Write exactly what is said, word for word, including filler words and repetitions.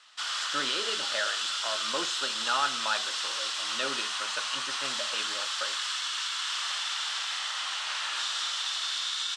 Striated herons are mostly non-migratory and noted for some interesting behavioral traits.